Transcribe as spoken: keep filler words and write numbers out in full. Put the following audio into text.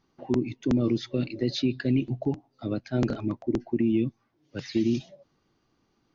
Amakuru ituma ruswa idacika ni uko abatanga amakuru kuri yo batiri